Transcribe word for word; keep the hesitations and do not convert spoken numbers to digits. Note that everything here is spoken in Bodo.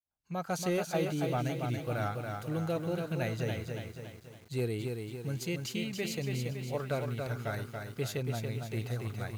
माखासे आईडी बानायगिरिफोरा थुलुंगाफोर होनाय जायो, जेरै मोनसे थि बेसेननि अर्डारनि थाखाय बेसेन नाङै दैथायहरनाय।